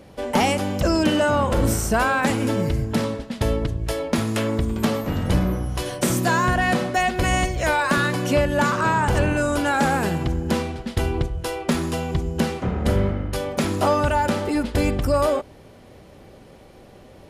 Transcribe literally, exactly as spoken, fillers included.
E tu lo sai, starebbe meglio anche la luna, ora più piccola.